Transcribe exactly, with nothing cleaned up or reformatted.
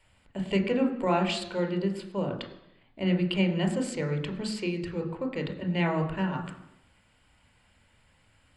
A thicket of brush skirted its foot, and it became necessary to proceed through a crooked and narrow path.